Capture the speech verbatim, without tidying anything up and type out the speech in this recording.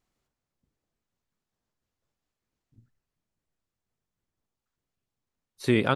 Sì,